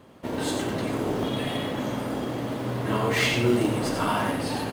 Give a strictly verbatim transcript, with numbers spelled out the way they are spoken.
Studio. Now shielding his eyes.